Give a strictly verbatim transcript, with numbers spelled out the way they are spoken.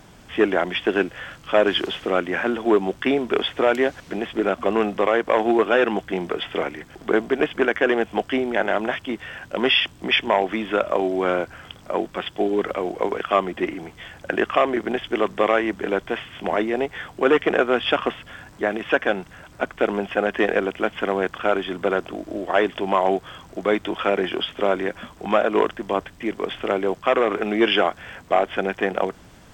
اللي عم يشتغل خارج أستراليا، هل هو مقيم بأستراليا بالنسبة لقانون الضرائب أو هو غير مقيم بأستراليا. بالنسبة لكلمة مقيم يعني عم نحكي مش مش معه فيزا أو أو باسبور أو أو إقامة دائمة. الإقامة بالنسبة للضرائب إلى تست معينة، ولكن إذا الشخص يعني سكن أكثر من سنتين إلى ثلاث سنوات خارج البلد وعائلته معه وبيته خارج أستراليا وما له ارتباط كتير بأستراليا وقرر إنه يرجع بعد سنتين أو